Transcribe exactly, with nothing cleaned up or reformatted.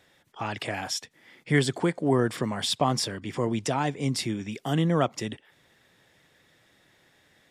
podcast. Here's a quick word from our sponsor before we dive into the uninterrupted